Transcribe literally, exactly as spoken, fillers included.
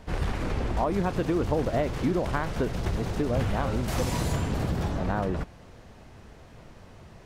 All you have to do is hold X. You don't have to. It's too late now. He's finished. And now he's